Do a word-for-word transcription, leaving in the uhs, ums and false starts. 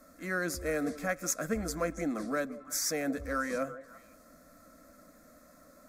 ears and the cactus. I think this might be in the red sand area.